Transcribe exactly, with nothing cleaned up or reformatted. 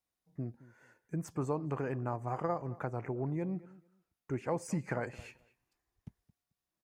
insbesondere in Navarra und Katalonien, durchaus siegreich.